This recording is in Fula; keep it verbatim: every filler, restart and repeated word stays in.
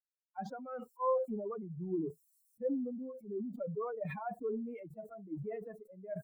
asaman o ina waɗi duule, henndu ndu ina yufa doole haa tolnii e capanɗe jeetati e nder